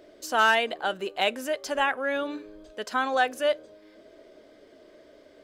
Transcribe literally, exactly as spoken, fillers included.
side of the exit to that room, the tunnel exit.